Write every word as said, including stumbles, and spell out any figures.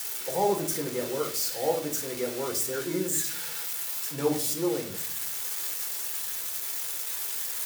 all of it's going to get worse. All of it's going to get worse. There is no healing